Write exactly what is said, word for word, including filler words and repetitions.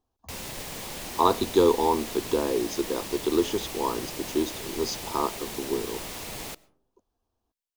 I could go on for days about the delicious wines produced in this part of the world.